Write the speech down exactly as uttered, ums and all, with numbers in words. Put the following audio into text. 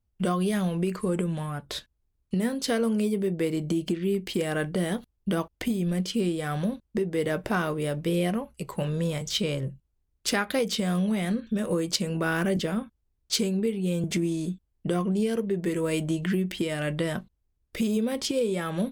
dok yamo bino kodo mot. Nen calo ngec bebedo i digri pyeradek dok pii ma tye i yamo bebedo apar wi abiro i kom mia acel. Cake i ceng angwen me o i ceng baraja, ceng bi ryeny jwi dok lyero bebedo wa i digri pyeradek. Pii ma tye i yamo